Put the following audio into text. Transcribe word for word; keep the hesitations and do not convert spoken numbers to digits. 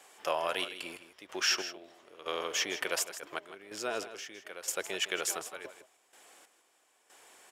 a régi típusú uh, sírkereszteket megőrizze. Ezek a sírkeresztek, én is kérdeztem Ferit,